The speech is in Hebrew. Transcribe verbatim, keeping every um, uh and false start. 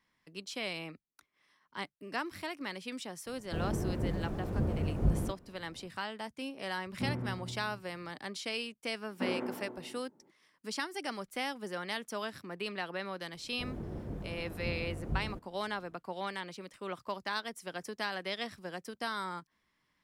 אגיד שגם חלק מהאנשים שעשו את זה, לא עשו את זה לאו דווקא כדי להתנסות ולהמשיך על דעתי, אלא הם חלק מהמושב, הם אנשי טבע וקפה פשוט, ושם זה גם עוצר, וזה עונה על צורך מדהים להרבה מאוד אנשים, וזה בא עם הקורונה, ובקורונה אנשים התחילו לחקור את הארץ, ורצו אותה על הדרך, ורצו אותה